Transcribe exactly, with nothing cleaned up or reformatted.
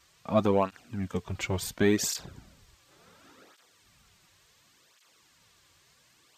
other one, we go control space.